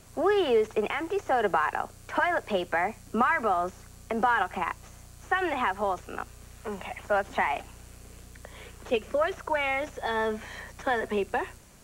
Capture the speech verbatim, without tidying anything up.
We used an empty soda bottle, toilet paper, marbles, and bottle caps. Some that have holes in them. Okay, so let's try it. Take four squares of toilet paper.